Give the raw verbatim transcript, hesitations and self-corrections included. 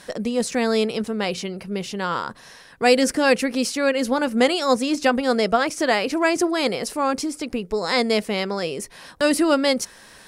the Australian Information Commissioner. Raiders coach Ricky Stuart is one of many Aussies jumping on their bikes today to raise awareness for autistic people and their families. Those who are meant